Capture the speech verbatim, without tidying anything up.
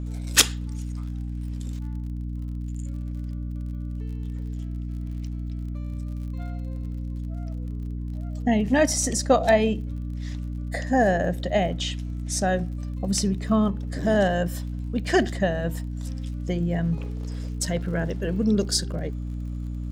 Now you've noticed it's got a curved edge, so obviously we can't curve, we could curve the um, tape around it, but it wouldn't look so great.